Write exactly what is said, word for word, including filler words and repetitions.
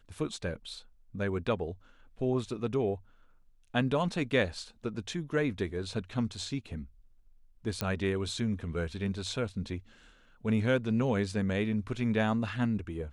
The footsteps, they were double, paused at the door, and Dante guessed that the two gravediggers had come to seek him. This idea was soon converted into certainty when he heard the noise they made in putting down the hand-bier.